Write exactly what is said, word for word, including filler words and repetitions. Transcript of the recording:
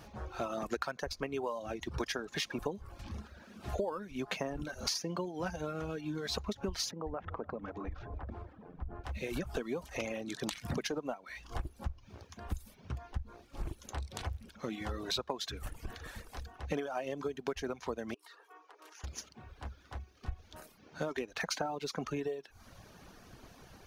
Uh, the context menu will allow you to butcher fish people, or you can single. Le uh, you are supposed to be able to single left click them, I believe. Uh, yep, there we go, and you can butcher them that way. Or you're supposed to. Anyway, I am going to butcher them for their meat. Okay, the textile just completed.